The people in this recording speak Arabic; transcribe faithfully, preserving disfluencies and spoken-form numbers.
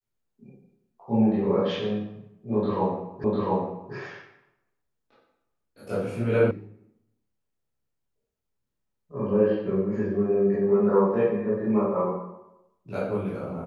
كوميدي واكشن ودراما ودراما. طب الفيلم ده والله لو جه في دماغي يمكن ما انت لو قلت لك من كام كلمه هتعرف. لا قول لي بقى انا